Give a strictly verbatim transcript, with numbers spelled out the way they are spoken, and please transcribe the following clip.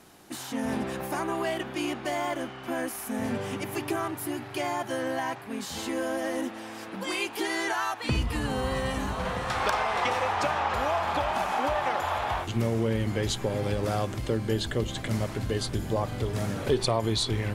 Found a way to be a better person. If we come together like we should, we could all be good. That'll get it done. Walk-off winner. There's no way in baseball they allowed the third base coach to come up and basically block the runner. It's obviously